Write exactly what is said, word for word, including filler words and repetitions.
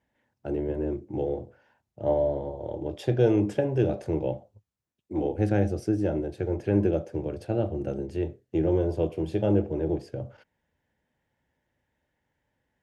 아니면은 뭐 어 뭐 최근 트렌드 같은 거 뭐 회사에서 쓰지 않는 최근 트렌드 같은 거를 찾아본다든지 이러면서 좀 시간을 보내고 있어요.